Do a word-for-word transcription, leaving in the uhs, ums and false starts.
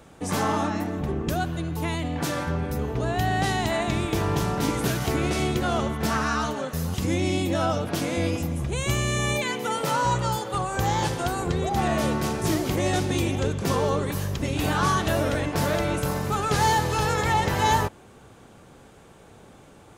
Nothing can take me away. He's the King of power, King of kings. He is the Lord over everything. To him be the glory, the honor, and praise forever and ever.